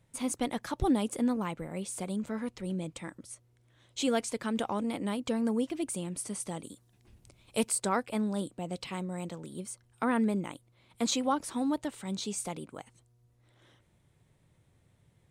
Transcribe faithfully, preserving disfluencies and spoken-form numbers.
has spent a couple nights in the library studying for her three midterms. She likes to come to Alden at night during the week of exams to study. It's dark and late by the time Miranda leaves, around midnight, and she walks home with the friend she studied with.